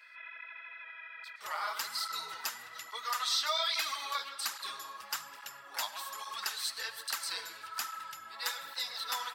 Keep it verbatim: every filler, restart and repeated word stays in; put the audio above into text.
Private school, we're gonna show you what to do. Walk through the steps to take, and everything's gonna